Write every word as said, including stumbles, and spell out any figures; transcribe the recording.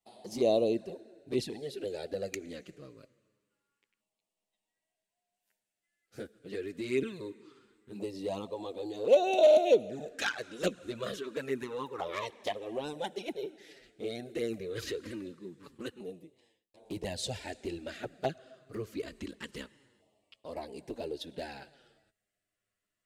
ziarah itu, besoknya sudah nggak ada lagi penyakit wabah. Jadi tiru, nanti ziarah ke makamnya, eh buka, lep dimasukkan itu, oh kurang ajar kan mati ini, ente yang dimasukkan ke kuburan nanti. Idza sahhatil mahabbah rufi'atil adab. Orang itu kalau sudah